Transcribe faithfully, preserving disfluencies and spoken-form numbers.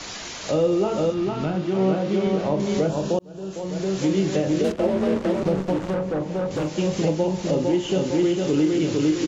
A large majority of respondents believe that the government must be making Singapore a racial-free solution.